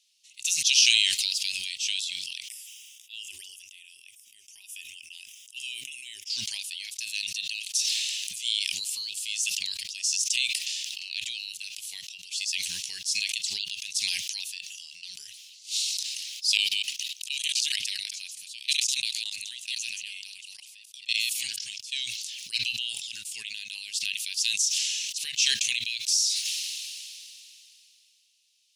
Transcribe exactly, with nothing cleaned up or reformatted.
It doesn't just show you your costs, by the way. It shows you, like, all the relevant data, like your profit and whatnot. Although it won't know your true profit. You have to then deduct the referral fees that the marketplaces take. Uh, I do all of that before I publish these income reports, and that gets rolled up into my profit uh, number. So, but, oh, here's the breakdown of my platform. So, Amazon dot com, three thousand ninety-eight dollars profit. eBay, four hundred twenty-two dollars. Redbubble, one hundred forty-nine dollars and ninety-five cents. Spreadshirt, twenty bucks.